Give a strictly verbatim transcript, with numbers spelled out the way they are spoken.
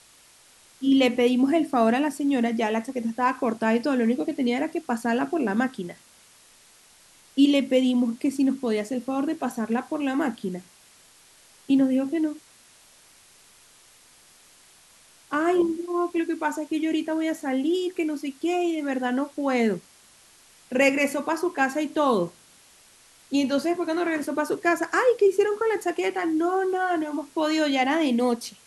Y le pedimos el favor a la señora, ya la chaqueta estaba cortada y todo, lo único que tenía era que pasarla por la máquina. Y le pedimos que si nos podía hacer el favor de pasarla por la máquina. Y nos dijo que no. Ay, no, que lo que pasa es que yo ahorita voy a salir, que no sé qué, y de verdad no puedo. Regresó para su casa y todo. Y entonces fue cuando regresó para su casa, ay, ¿qué hicieron con la chaqueta? No, no, no hemos podido, ya era de noche.